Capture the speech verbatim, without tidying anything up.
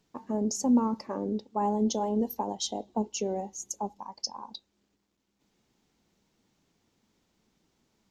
and Samarkand while enjoying the fellowship of jurists of Baghdad.